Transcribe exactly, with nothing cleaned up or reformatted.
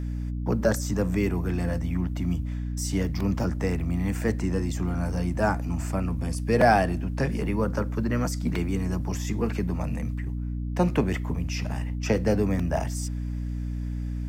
Può darsi davvero che l'era degli ultimi sia giunta al termine, in effetti i dati sulla natalità non fanno ben sperare, tuttavia riguardo al potere maschile viene da porsi qualche domanda in più, tanto per cominciare, cioè da domandarsi: